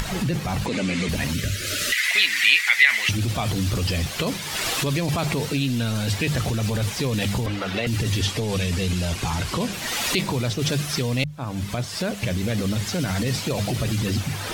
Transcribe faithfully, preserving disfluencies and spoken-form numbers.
del parco da Mello Brand. Quindi abbiamo sviluppato un progetto, lo abbiamo fatto in stretta collaborazione con l'ente gestore del parco e con l'associazione ANPAS, che a livello nazionale si occupa di